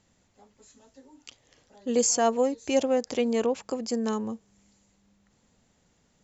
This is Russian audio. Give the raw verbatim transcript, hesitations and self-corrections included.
лесовой первая тренировка в динамо